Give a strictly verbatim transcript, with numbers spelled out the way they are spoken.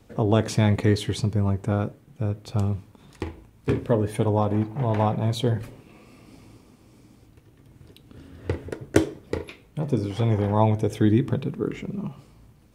a Lexan case or something like that, that uh, it'd probably fit a lot, a lot nicer. Not that there's anything wrong with the three D printed version though.